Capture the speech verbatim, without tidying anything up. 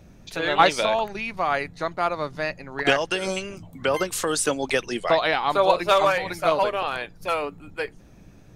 I saw Levi jump out of a vent and react. Building, building first, then we'll get Levi. So, yeah, I'm so, voting, so, I'm wait, voting so hold on. So, the,